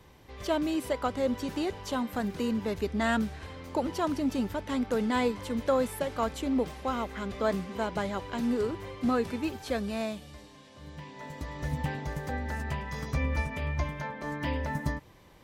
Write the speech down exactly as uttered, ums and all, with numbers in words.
Trà My sẽ có thêm chi tiết trong phần tin về Việt Nam. Cũng trong chương trình phát thanh tối nay, chúng tôi sẽ có chuyên mục khoa học hàng tuần và bài học Anh ngữ. Mời quý vị chờ nghe.